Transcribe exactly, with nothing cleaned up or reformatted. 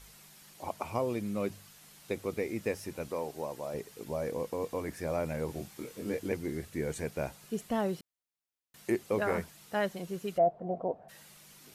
hallinnoitteko te itse sitä touhua vai, vai oliko siellä aina joku le- levyyhtiö setä? Siis täysin. I, okay. Joo, täysin siis itse, että niinku,